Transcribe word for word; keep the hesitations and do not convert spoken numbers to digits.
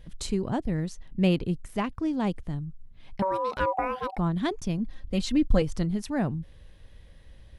Two others made exactly like them, and when the emperor had gone hunting, they should be placed in his room.